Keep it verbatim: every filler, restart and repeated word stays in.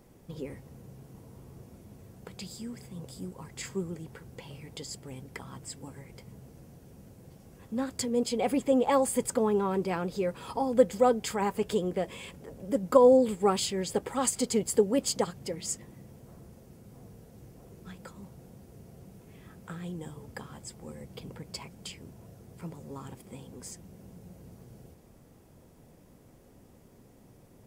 here. But do you think you are truly prepared to spread God's word? Not to mention everything else that's going on down here. All the drug trafficking, the, the gold rushers, the prostitutes, the witch doctors. Michael, I know God's word can protect you from a lot of things.